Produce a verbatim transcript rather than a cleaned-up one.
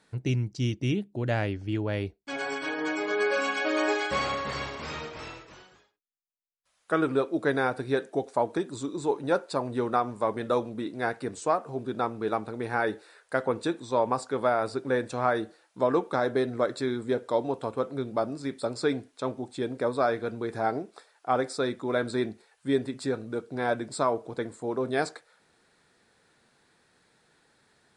Bản tin chi tiết của đài vê o a. Các lực lượng Ukraine thực hiện cuộc pháo kích dữ dội nhất trong nhiều năm vào miền Đông bị Nga kiểm soát hôm thứ Năm mười lăm tháng mười hai. Các quan chức do Moscow dựng lên cho hay, vào lúc cả hai bên loại trừ việc có một thỏa thuận ngừng bắn dịp Giáng sinh trong cuộc chiến kéo dài gần mười tháng, Alexei Kulemzin, viên thị trưởng được Nga đứng sau của thành phố Donetsk,